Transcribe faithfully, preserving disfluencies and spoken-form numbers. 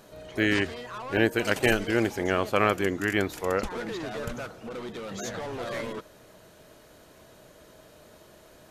the anything. I can't do anything else. I don't have the ingredients for it. What are we doing?